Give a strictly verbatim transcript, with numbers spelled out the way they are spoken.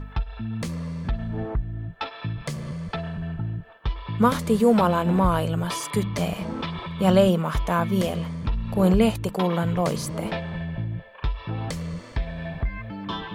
Mahti Jumalan maailmas kytee ja leimahtaa viel kuin lehtikullan loiste.